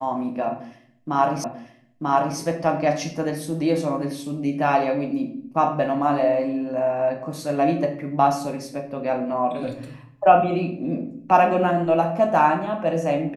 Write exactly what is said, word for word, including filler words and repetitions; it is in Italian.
economica, ma, ris- ma rispetto anche a Città del Sud, io sono del sud Italia, quindi qua bene o male il, il costo della vita è più basso rispetto che al nord. certo. Però mi ri- paragonandola a Catania, per esempio,